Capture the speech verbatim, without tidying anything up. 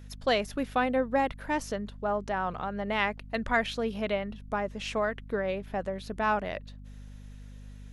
its place, we find a red crescent well down on the neck and partially hidden by the short gray feathers about it.